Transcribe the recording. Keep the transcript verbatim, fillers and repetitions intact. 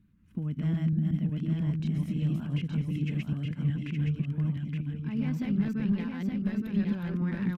for them and their people to feel after the features of the country report. I guess I'm hoping that I'm hoping that I'm more